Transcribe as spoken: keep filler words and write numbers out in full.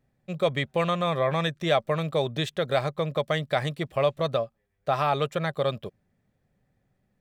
ଆପଣଙ୍କ ବିପଣନ ରଣନୀତି ଆପଣଙ୍କ ଉଦ୍ଦିଷ୍ଟ ଗ୍ରାହକଙ୍କ ପାଇଁ କାହିଁକି ଫଳପ୍ରଦ ତାହା ଆଲୋଚନା କରନ୍ତୁ ।